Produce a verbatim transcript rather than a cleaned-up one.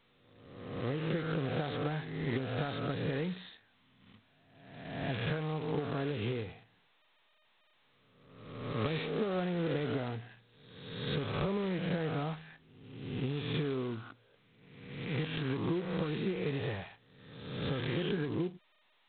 Recheck de taskbar de taskbar settings and turn on Copilot here. But it's still running in the background. So to permanently turn it off, you need to get to the group policy editor. So to get to the group